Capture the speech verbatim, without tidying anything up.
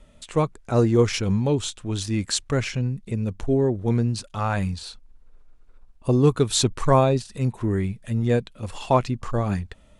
struck Alyosha most was the expression in the poor woman's eyes, a look of surprised inquiry and yet of haughty pride.